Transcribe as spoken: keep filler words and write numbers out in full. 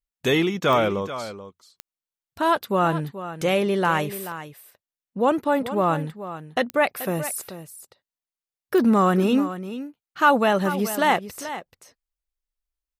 Daily Dialogues. Part one. Daily Life. one point one. At breakfast. Good morning. How well have you slept?